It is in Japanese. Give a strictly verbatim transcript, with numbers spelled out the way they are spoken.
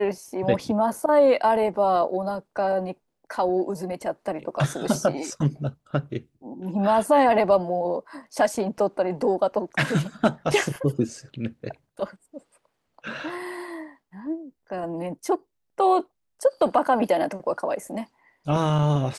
るし、もうで、暇さえあればお腹に顔をうずめちゃったりとかするし、そんな、はい。暇さえあればもう写真撮ったり動画撮ったり。そうですよね。そうそうなんかね、ちょっと、ちょっとバカみたいなとこが可愛いですね。ああ、